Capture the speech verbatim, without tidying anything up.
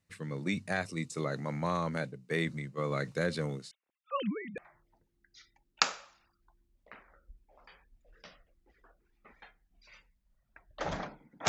from elite athlete to like my mom had to bathe me, bro. Like that joint was.